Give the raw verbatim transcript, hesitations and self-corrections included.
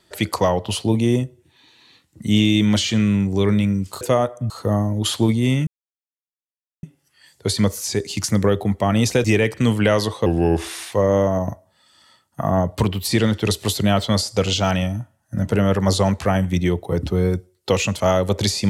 какви клауд услуги и машин learning услуги. Тоест имат хикс на брой компании. След директно влязоха в а, а, продуцирането и разпространяването на съдържание. Например, Amazon Prime Video, което е точно това. Вътре си